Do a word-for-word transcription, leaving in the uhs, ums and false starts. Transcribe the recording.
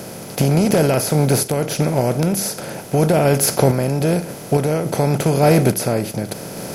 Die Niederlassung des Deutschen Ordens wurde als Kommende oder Komturei bezeichnet.